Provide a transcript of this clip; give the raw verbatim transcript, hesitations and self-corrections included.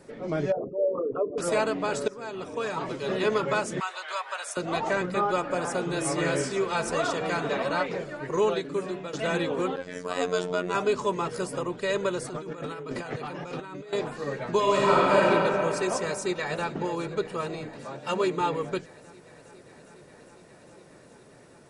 ئەو پرسیارە باشتر وایە لە خۆیان بگەن. ئێمە باسمان لە دوا پەرسەندنەکان کرد، دوا پەرسەندنە سیاسی و ئاسایشەکان لە عێراق، ڕۆڵی کورد و بەشداری کورد، و ئێمەش بەرنامەی خۆمان خستە ڕوو کە ئێمە لە سەدوو بەرنامەکان دەکەن بەرنامەیەک بۆ ئەوەی هاوکاری لە پرۆسەی سیاسی لە عێراق بۆ ئەوەی بتوانین ئەوەی ماوە بک